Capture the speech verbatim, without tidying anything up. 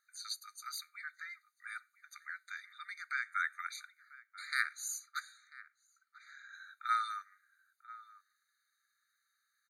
It's just, it's, it's a weird thing, man. It's a weird thing. Let me get back to that question. Pass. um, um,